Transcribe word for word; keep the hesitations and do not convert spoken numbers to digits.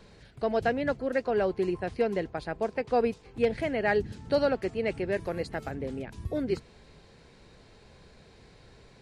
como también ocurre con la utilización del pasaporte COVID y en general todo lo que tiene que ver con esta pandemia. Un